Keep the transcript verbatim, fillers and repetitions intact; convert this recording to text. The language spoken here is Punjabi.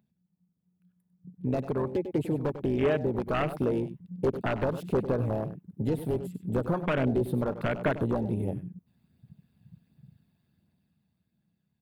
ਨੈਕਰੋਟਿਕ ਟਿਸ਼ੂ ਬੈਕਟੀਰੀਆ ਦੇ ਵਿਕਾਸ ਲਈ ਇੱਕ ਆਦਰਸ਼ ਖੇਤਰ ਹੈ ਜਿਸ ਵਿੱਚ ਜ਼ਖਮ ਭਰਨ ਦੀ ਸਮਰੱਥਾ ਘਟ ਜਾਂਦੀ ਹੈ।